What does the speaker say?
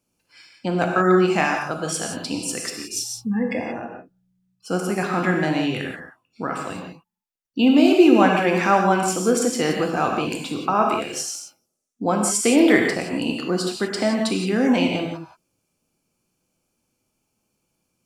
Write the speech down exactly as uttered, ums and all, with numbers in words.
in the early half of the seventeen sixties. My God. So it's like one hundred men a year, roughly. You may be wondering how one solicited without being too obvious. One standard technique was to pretend to urinate in